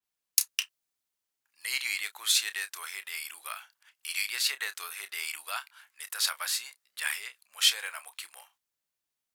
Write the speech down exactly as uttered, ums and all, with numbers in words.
Nĩ irio irĩkũ ciendetwo hĩndĩ ya iruga? Irio iria ciendetwo hĩndĩ ya iruga nĩ ta cabaci, njahĩ, mũcere na mũkimo.